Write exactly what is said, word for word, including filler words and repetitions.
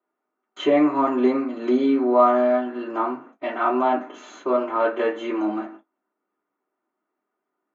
Cheang Hong Lim, Lee Wai Nam, and Ahmad Sonhadji Mohamad.